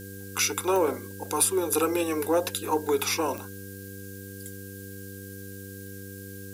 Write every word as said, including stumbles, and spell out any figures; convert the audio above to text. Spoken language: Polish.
Krzyknąłem, opasując ramieniem gładki obły trzon.